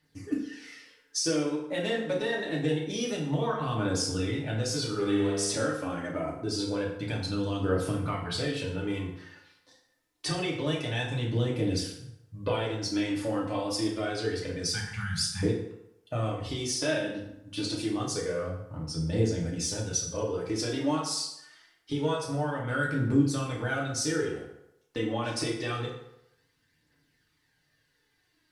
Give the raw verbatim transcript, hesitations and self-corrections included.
So, and then, but then, and then even more ominously, and this is really what's terrifying about this is when it becomes no longer a fun conversation. I mean, Tony Blinken, Anthony Blinken is Biden's main foreign policy advisor. He's going to be the Secretary of State. Um, he said just a few months ago, it was amazing that he said this in public. He said he wants, he wants more American boots on the ground in Syria. They want to take down the